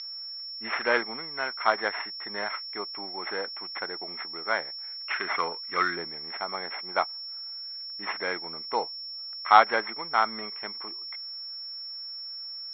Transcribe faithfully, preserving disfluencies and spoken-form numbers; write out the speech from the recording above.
이스라엘군은 이날 가자시티 내 학교 두 곳에 두 차례 공습을 가해 최소 열네 명이 사망했습니다. 이스라엘군은 또 가자지구 난민 캠프